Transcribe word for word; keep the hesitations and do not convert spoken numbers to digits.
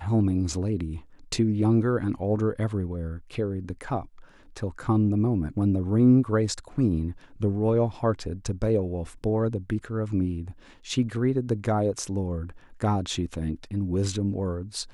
Helming's lady, two younger and older everywhere, carried the cup, till come the moment when the ring-graced queen, the royal-hearted, to Beowulf bore the beaker of mead. She greeted the Geat's lord, God she thanked, in wisdom words,